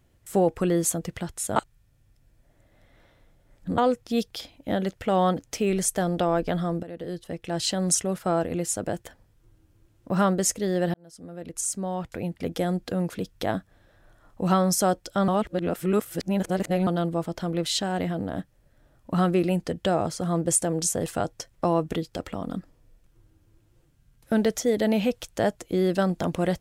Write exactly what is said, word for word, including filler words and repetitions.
få polisen till platsen. Allt gick enligt plan tills den dagen han började utveckla känslor för Elisabeth. Och han beskriver henne som en väldigt smart och intelligent ung flicka. Och han sa att han var för att han blev kär i henne. Och han ville inte dö, så han bestämde sig för att avbryta planen. Under tiden i häktet i väntan på rätt